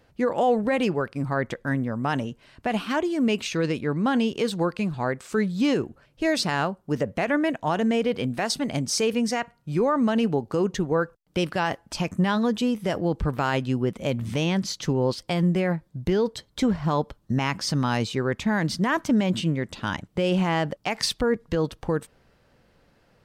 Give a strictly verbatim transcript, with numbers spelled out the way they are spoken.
You're already working hard to earn your money, but how do you make sure that your money is working hard for you? Here's how. With a Betterment automated investment and savings app, your money will go to work. They've got technology that will provide you with advanced tools, and they're built to help maximize your returns, not to mention your time. They have expert-built portfolios.